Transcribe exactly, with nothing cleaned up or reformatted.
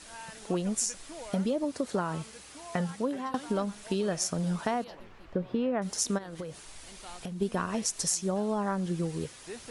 wings and be able to fly. And we have long feelers on your head to hear and to smell with, and big eyes to see all around you with.